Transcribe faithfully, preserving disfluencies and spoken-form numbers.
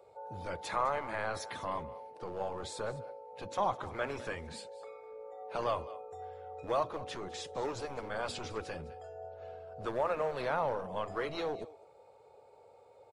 The time has come, the walrus said, to talk of many things. Hello. Welcome to Exposing the Masters Within, the one and only hour on radio